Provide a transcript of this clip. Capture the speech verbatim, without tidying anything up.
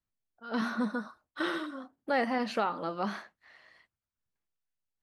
那也太爽了吧！